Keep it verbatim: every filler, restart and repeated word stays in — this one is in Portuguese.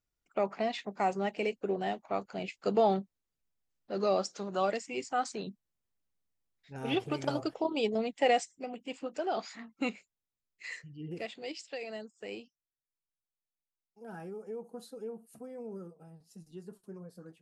Crocante, no caso, não é aquele cru, né? O crocante. Fica bom. Eu gosto. Adoro esse só assim. Ah, De que fruta eu nunca legal. comi. Não me interessa comer muito de fruta, não. Porque eu acho meio estranho, né? Não sei. Ah, eu, eu, consu- eu fui um. Esses dias eu fui num restaurante